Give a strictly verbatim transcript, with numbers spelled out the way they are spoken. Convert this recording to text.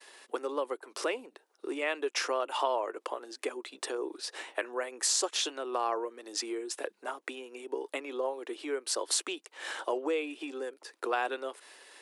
When the lover complained, Leander trod hard upon his gouty toes, and rang such an alarum in his ears that, not being able any longer to hear himself speak, away he limped, glad enough